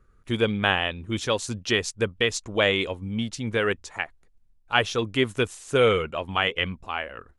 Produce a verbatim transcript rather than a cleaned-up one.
To the man who shall suggest the best way of meeting their attack, I shall give the third of my empire.